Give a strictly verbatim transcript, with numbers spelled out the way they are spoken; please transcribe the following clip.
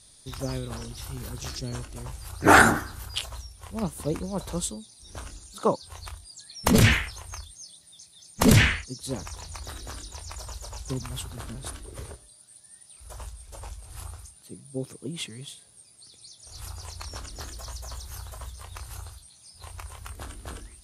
Just drive it always. Hey, I'll just drive it there. You wanna fight? You wanna tussle? Let's go. Exactly. Don't mess with the best. Take both erasers.